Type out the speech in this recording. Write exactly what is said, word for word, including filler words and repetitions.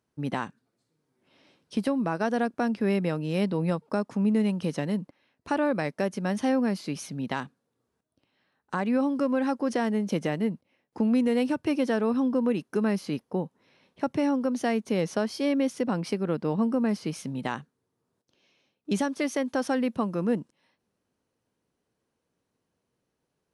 입니다. 기존 마가다락방 교회 명의의 농협과 국민은행 계좌는 팔월 말까지만 사용할 수 있습니다. 아류 헌금을 하고자 하는 제자는 국민은행 협회 계좌로 헌금을 입금할 수 있고 협회 헌금 사이트에서 씨엠에스 방식으로도 헌금할 수 있습니다. 이삼칠 센터 설립 헌금은